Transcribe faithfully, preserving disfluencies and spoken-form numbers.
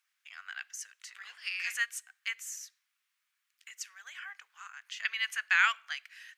on that episode too. Really? Because it's it's it's really hard to watch. I mean, it's about like